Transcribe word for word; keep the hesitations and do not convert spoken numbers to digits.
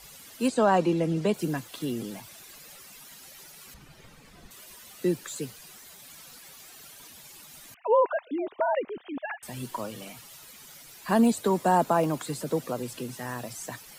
Isoäidilleni Betty McKeelle. Yksi. Hikoilee. Hän istuu pääpainuksissa tuplaviskinsä ääressä.